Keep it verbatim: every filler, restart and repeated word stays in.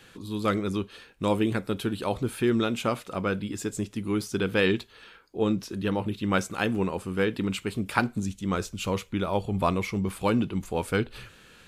so sagen. Also Norwegen hat natürlich auch eine Filmlandschaft, aber die ist jetzt nicht die größte der Welt. Und die haben auch nicht die meisten Einwohner auf der Welt. Dementsprechend kannten sich die meisten Schauspieler auch und waren auch schon befreundet im Vorfeld.